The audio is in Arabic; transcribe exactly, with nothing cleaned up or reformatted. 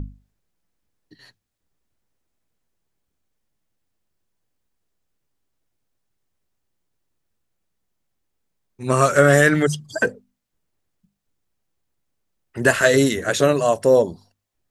ما ما هي المشكلة. ده حقيقي عشان الأعطال.